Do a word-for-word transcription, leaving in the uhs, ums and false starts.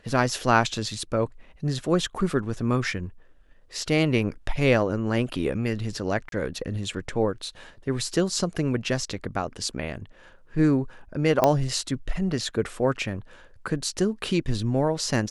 His eyes flashed as he spoke, and his voice quivered with emotion. Standing, pale and lanky amid his electrodes and his retorts, there was still something majestic about this man, who, amid all his stupendous good fortune, could still keep his moral sense